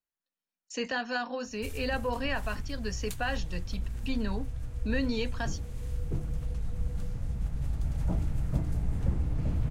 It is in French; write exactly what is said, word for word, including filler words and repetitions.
C'est un vin rosé élaboré à partir de cépages de type Pinot, meunier principalement.